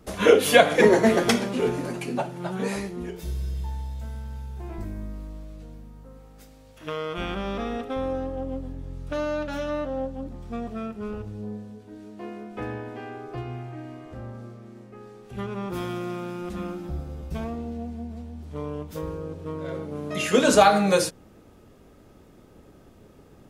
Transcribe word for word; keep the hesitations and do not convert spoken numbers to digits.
Ich würde sagen, dass